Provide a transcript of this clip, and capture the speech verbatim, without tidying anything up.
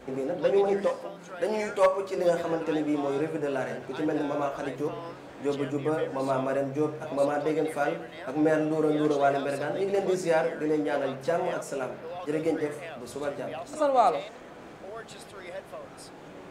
bi nag dañu may topp dañuy topp ci li nga xamante ne bii mooy revue de l'arène ku ci mel ni maman Khady Diop Diop Juba maman Marème Diop ak maman Degen Fall ak mère Ndoura Ndoura Wale Mbergane ñu ngi leen di ziar di leen ñaanal jàmm ak salaam jërë ngeen jëf bu suba jàmm.